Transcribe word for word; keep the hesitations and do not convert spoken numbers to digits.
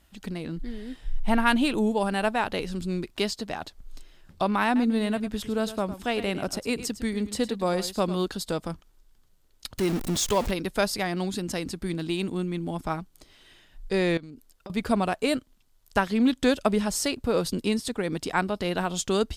kanalen. Mm. Han har en hel uge, hvor han er der hver dag som sådan en gæstevært. Og mig og mine veninder, vi beslutter os for om fredagen at tage ind til byen til The Voice for at møde Christoffer. Det er en, en stor plan. Det er første gang, jeg nogensinde tager ind til byen alene, uden min mor og far. Øh, og vi kommer der ind. Der er rimelig dødt, og vi har set på sådan Instagram, at de andre dage, der har der stået